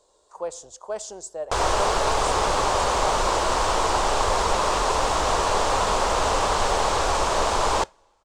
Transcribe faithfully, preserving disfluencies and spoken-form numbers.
questions, questions that